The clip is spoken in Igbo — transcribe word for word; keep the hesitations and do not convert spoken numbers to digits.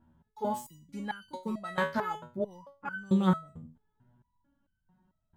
kọfị dị n'akụkụ mgbanaka abụọ anụnụ ahụ.